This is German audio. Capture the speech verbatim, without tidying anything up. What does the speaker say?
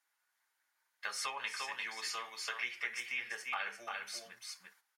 Der Sonic Seducer verglich den Stil des Albums mit